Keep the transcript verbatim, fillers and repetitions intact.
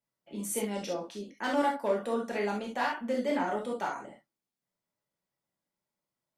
insieme a giochi, hanno raccolto oltre la metà del denaro totale.